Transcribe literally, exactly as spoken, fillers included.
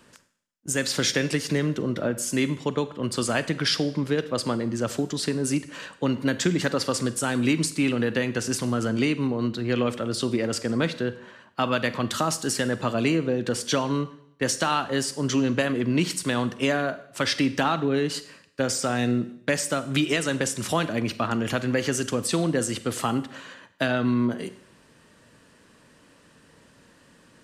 selbstverständlich nimmt und als Nebenprodukt und zur Seite geschoben wird, was man in dieser Fotoszene sieht. Und natürlich hat das was mit seinem Lebensstil und er denkt, das ist nun mal sein Leben und hier läuft alles so, wie er das gerne möchte. Aber der Kontrast ist ja eine Parallelwelt, dass John der Star ist und Julian Bam eben nichts mehr. Und er versteht dadurch, dass sein bester, wie er seinen besten Freund eigentlich behandelt hat, in welcher Situation der sich befand, ähm,